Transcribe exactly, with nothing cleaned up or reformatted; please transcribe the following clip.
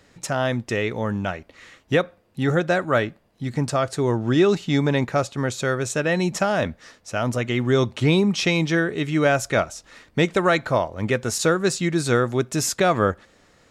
time, day or night. Yep, you heard that right. You can talk to a real human in customer service at any time. Sounds like a real game changer if you ask us. Make the right call and get the service you deserve with Discover.